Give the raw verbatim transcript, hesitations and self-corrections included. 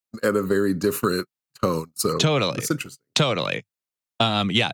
and a very different tone. So totally, it's interesting. Totally. Um, yeah,